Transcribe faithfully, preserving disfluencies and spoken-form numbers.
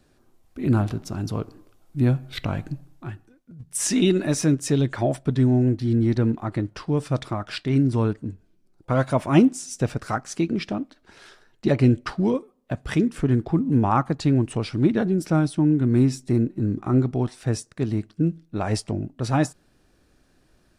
beinhaltet sein sollten. Wir steigen ein. Zehn essentielle Kaufbedingungen, die in jedem Agenturvertrag stehen sollten. Paragraph eins ist der Vertragsgegenstand. Die Agentur erbringt für den Kunden Marketing- und Social-Media-Dienstleistungen gemäß den im Angebot festgelegten Leistungen. Das heißt,